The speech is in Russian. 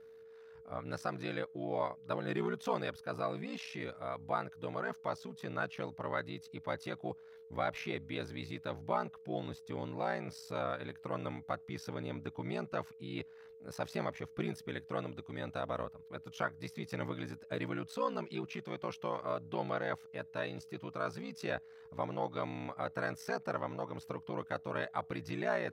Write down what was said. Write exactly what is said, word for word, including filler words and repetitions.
На самом деле о довольно революционной, я бы сказал, вещи. Банк Дом эр эф, по сути, начал проводить ипотеку вообще без визита в банк, полностью онлайн, с электронным подписыванием документов и совсем вообще, в принципе, электронным документооборотом. Этот шаг действительно выглядит революционным, и учитывая то, что Дом эр эф — это институт развития, во многом трендсеттер, во многом структура, которая определяет